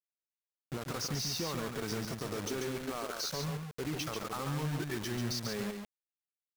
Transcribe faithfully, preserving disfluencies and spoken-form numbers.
La trasmissione è presentata da Jeremy Clarkson, Richard Hammond e James May.